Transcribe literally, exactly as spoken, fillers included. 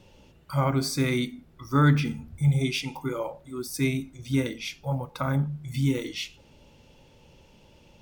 how to say virgin in Haitian Creole. You will say vierge. One more time, vierge.